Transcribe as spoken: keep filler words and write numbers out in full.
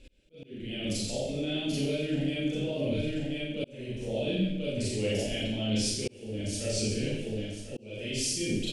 Whether it began at the top of the mountain, or whether it began at the bottom, whether it began whether they applauded, whether they were pantomime is skillful and expressive, or whether they stooped.